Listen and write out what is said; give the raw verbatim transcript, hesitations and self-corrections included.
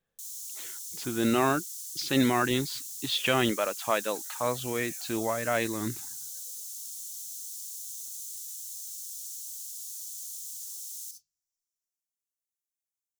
To the north, Saint Martin's is joined by the tidal causeway to White Island.